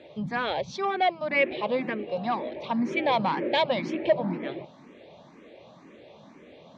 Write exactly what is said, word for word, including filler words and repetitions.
자, 시원한 물에 발을 담그며 잠시나마 땀을 식혀봅니다.